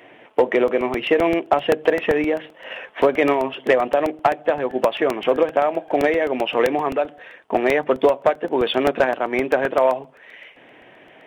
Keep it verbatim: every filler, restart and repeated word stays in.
porque lo que nos hicieron hace trece días fue que nos levantaron actas de ocupación. Nosotros estábamos con ella como solemos andar con ellas por todas partes, porque son nuestras herramientas de trabajo,